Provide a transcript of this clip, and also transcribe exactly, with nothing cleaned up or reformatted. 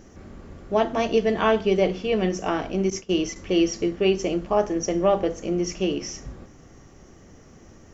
One might even argue that humans are, in this case, placed with greater importance than robots in this case.